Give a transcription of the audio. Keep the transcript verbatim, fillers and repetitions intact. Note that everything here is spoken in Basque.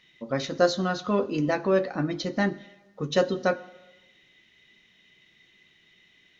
Gaixotasun asko hildakoek ametsetan kutsatutako